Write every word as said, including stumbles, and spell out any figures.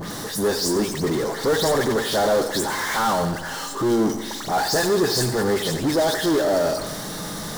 this leak video. First, I want to give a shout out to Hound, who uh, sent me this information. He's actually a